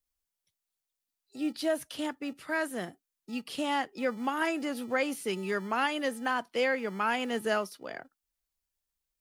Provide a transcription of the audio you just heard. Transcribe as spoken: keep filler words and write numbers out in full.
you just can't be present. You can't, your mind is racing. Your mind is not there. Your mind is elsewhere.